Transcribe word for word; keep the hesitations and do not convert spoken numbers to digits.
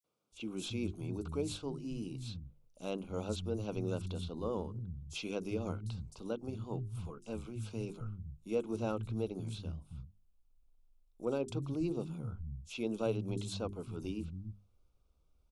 She received me with graceful ease, and her husband having left us alone, she had the art to let me hope for every favor, yet without committing herself. When I took leave of her, she invited me to supper for the evening.